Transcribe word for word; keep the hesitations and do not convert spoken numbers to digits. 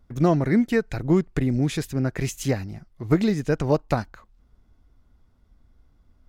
В грибном рынке торгуют преимущественно крестьяне. Выглядит это вот так.